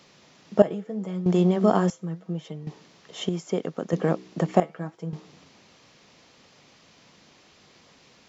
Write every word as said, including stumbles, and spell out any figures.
But even then they never asked my permission, she said about the gra- the fat grafting.